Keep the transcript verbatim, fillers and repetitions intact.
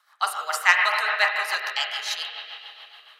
Az országba többek között egészség...